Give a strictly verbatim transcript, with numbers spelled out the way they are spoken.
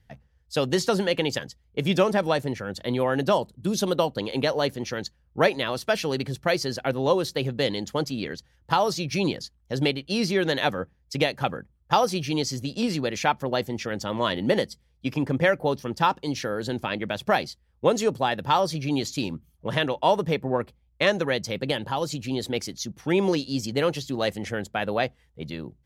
So this doesn't make any sense. If you don't have life insurance and you're an adult, do some adulting and get life insurance right now, especially because prices are the lowest they have been in twenty years. Policy Genius has made it easier than ever to get covered. Policy Genius is the easy way to shop for life insurance online. In minutes, you can compare quotes from top insurers and find your best price. Once you apply, the Policy Genius team will handle all the paperwork and the red tape. Again, Policy Genius makes it supremely easy. They don't just do life insurance, by the way. They do